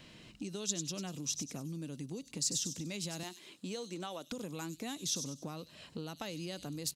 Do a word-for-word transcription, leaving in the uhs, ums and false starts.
i dos en zona rústica, el número divuit, que se suprimeix ara, i el dinou a Torreblanca, i sobre el qual la paeria també es